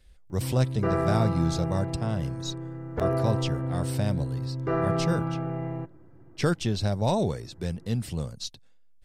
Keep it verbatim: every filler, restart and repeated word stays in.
reflecting the values of our times, our culture, our families, our church. Churches have always been influenced